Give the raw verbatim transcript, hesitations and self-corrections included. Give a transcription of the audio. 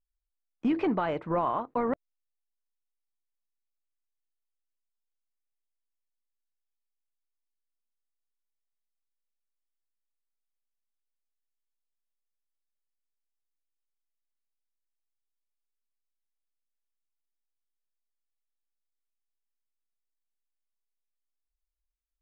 You can buy it raw or